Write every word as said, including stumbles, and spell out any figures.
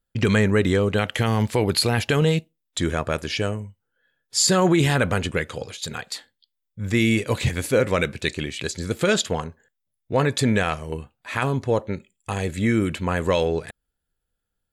domainradio.com forward slash donate to help out the show. So we had a bunch of great callers tonight. The, okay, the third one in particular you should listen to. The first one wanted to know how important I viewed my role